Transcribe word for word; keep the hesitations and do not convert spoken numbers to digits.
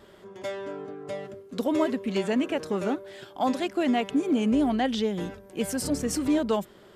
Drômois depuis les années quatre-vingt, André Kohenaknine est né en Algérie et ce sont ses souvenirs d'enfance